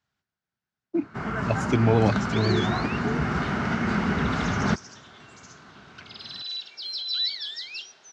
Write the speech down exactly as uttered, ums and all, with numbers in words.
Bastırmalı bastırmalı.